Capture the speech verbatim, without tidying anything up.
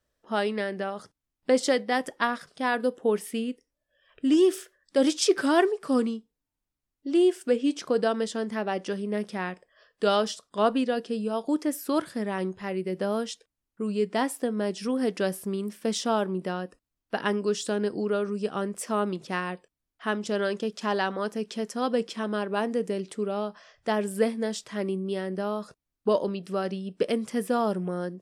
پایین انداخت. به شدت اخم کرد و پرسید لیف داری چی کار میکنی؟ لیف به هیچ کدامشان توجهی نکرد. داشت قابی را که یاقوت سرخ رنگ پریده داشت روی دست مجروح جاسمین فشار میداد و انگشتان او را روی آن تا میکرد. همچنان که کلمات کتاب کمربند دلتورا در ذهنش طنین میانداخت با امیدواری به انتظار ماند.